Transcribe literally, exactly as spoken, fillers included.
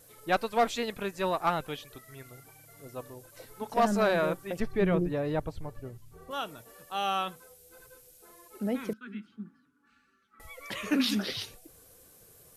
Я тут вообще не проделал. А, точно, тут мина. Я забыл. Ну, класса, да, иди вперед, я, я посмотрю. Ладно. А... Дайте.